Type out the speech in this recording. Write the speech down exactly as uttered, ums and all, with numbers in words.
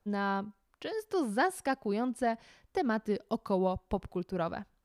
na często zaskakujące tematy około popkulturowe.